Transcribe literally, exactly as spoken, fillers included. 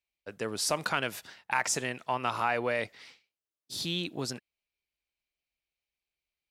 there was some kind of accident on the highway. He was an